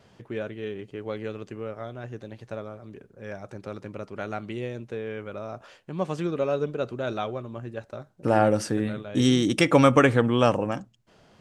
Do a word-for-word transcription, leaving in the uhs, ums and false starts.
cuidar que, que cualquier otro tipo de ganas y tenés que estar al ambi- eh, atento a la temperatura del ambiente, ¿verdad? Es más fácil controlar la temperatura del agua nomás y ya está, Claro, y sí. tenerla ¿Y, ahí. y qué come, por ejemplo, la rana?